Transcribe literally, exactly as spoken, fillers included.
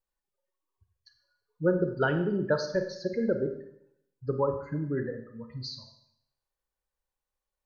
When the blinding dust had settled a bit, the boy trembled at what he saw.